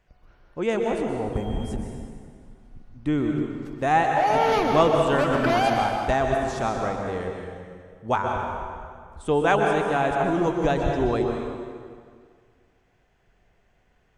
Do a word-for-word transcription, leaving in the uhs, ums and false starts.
Oh yeah, it was a wallpaper, wasn't it? Dude, that well-deserved shot. That was the shot right there. Wow. So that was it, guys. I really hope you guys enjoyed.